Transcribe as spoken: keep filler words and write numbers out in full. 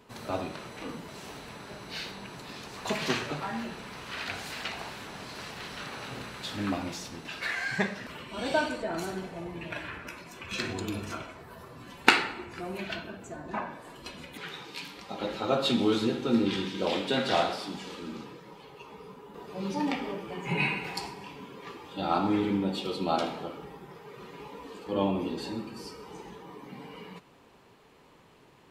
나도 있다. 커피 더 줄까? 아니. 저는 망했습니다. 바르다 주지 않아도 되는데. 혹시 모르겠다. 너무 가깝지 않아? 아까 다 같이 모여서 했던 얘기가 언짢지 않았으면 좋겠는데. 언짢아 그랬다지. 그냥 아무 이름이나 지어서 말할걸. 돌아오는 길에 생각했어.